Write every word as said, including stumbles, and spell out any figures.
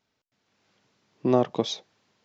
наркос